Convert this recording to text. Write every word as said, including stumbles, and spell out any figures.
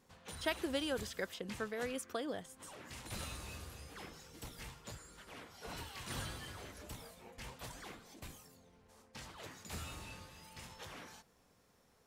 Check the video description for various playlists.